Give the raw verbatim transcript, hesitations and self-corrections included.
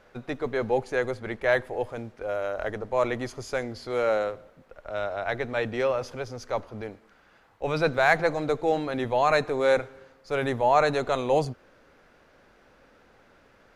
Tik op jou boksie, ek was by die kerk vanoggend, uh, ek het 'n paar liedjies gesing, so uh, ek het my deel as Christendom gedoen. Of is dit werklik om te kom en die waarheid te hoor, sodat die waarheid jou kan los